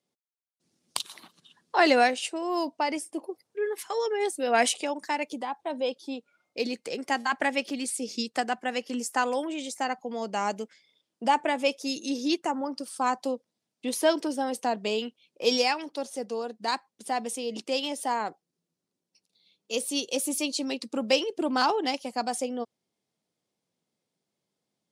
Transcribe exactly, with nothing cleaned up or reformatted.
Olha, eu acho parecido com o que o Bruno falou mesmo, eu acho que é um cara que dá pra ver que ele tenta, dá pra ver que ele se irrita, dá pra ver que ele está longe de estar acomodado, dá pra ver que irrita muito o fato de o Santos não estar bem, ele é um torcedor, dá sabe, assim, ele tem essa esse esse sentimento para o bem e para o mal, né, que acaba sendo